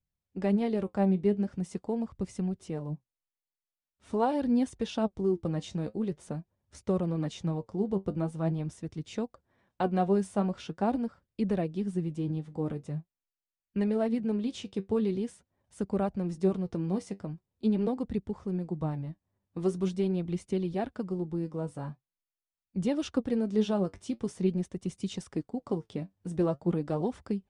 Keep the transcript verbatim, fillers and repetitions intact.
Гоняли руками бедных насекомых по всему телу. Флаер не спеша плыл по ночной улице в сторону ночного клуба под названием «Светлячок», одного из самых шикарных и дорогих заведений в городе. На миловидном личике Поли Лис с аккуратным вздернутым носиком и немного припухлыми губами. В возбуждении блестели ярко-голубые глаза. Девушка принадлежала к типу среднестатистической куколки с белокурой головкой